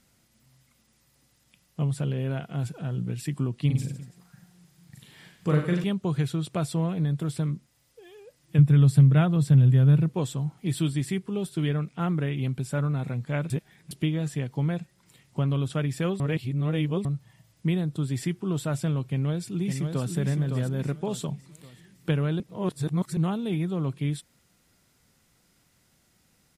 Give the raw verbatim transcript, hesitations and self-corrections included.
Vamos a leer a, a, al versículo quince. Por aquel tiempo Jesús pasó en entre, entre los sembrados en el día de reposo, y sus discípulos tuvieron hambre y empezaron a arrancar espigas y a comer. Cuando los fariseos no dijeron: miren, tus discípulos hacen lo que no es lícito no es hacer lícito en el día de reposo. Pero él no, no han leído lo que hizo